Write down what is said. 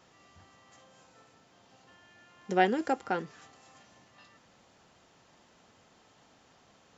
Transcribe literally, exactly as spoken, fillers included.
двойной капкан.